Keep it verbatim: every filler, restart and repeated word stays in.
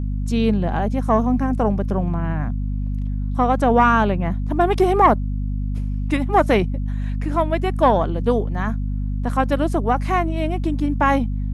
จีนหรืออะไรที่เขาค่อนข้างตรงไปตรงมาเขาก็จะว่าเลยไงทำไมไม่กินให้หมดกินให้หมดสิคือเขาไม่ได้โกรธหรือดุนะแต่เขาจะรู้สึกว่าแค่นี้เองก็กินกินไป